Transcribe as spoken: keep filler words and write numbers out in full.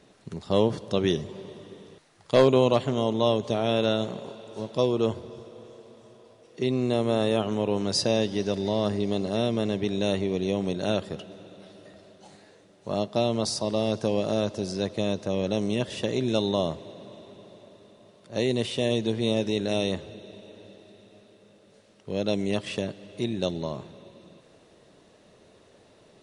الخوف طبيعي. قوله رحمه الله تعالى: وقوله: إنما يعمر مساجد الله من آمن بالله واليوم الآخر وأقام الصلاة وآتى الزكاة ولم يخش إلا الله. أين الشاهد في هذه الآية؟ ولم يخش إلا الله.